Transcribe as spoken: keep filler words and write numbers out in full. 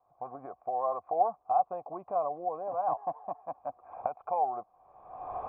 What did we get, four out of four? I think we kind of wore them out. That's called